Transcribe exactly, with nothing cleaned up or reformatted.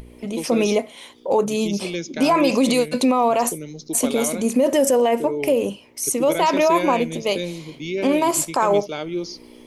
de família Entonces, ou de, difícil es de cada vez amigos de que última hora, exponemos tu assim, que você palabra, diz, meu Deus, eu levo o pero quê? que Se tu você gracia abrir o sea armário e en tiver este um día edifica mis Nescau labios